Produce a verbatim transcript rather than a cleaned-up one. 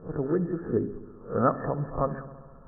It's a winter sleep, and up comes Punch